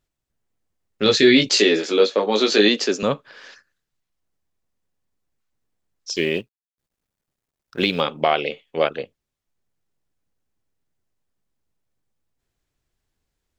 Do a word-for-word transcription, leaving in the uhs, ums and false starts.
Los ceviches, los famosos ceviches, ¿no? Sí. Lima, vale, vale.